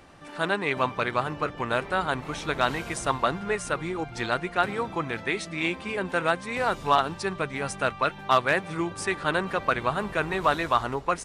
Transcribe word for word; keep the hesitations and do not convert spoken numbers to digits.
खनन एवं परिवहन पर पुनर्तः अंकुश लगाने के संबंध में सभी उप जिलाधिकारियों को निर्देश दिए कि अंतर्राज्यीय अथवा जनपदीय स्तर पर अवैध रूप से खनन का परिवहन करने वाले वाहनों पर